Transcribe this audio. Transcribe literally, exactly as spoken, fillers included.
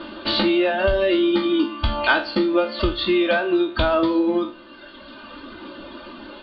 試合、明日はそちらぬ顔。